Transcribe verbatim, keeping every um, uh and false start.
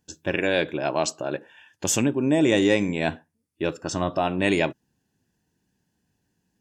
sitten Rögleä vastaan. Eli tuossa on niin kuin neljä jengiä, jotka sanotaan neljä